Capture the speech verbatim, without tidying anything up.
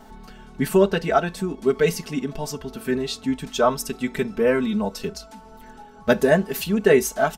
We thought that the other two were basically impossible to finish due to jumps that you can barely not hit. But then, a few days after